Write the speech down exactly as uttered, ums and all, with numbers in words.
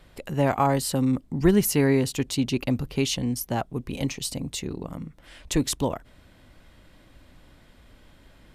there are some really serious strategic implications that would be interesting to um, to explore.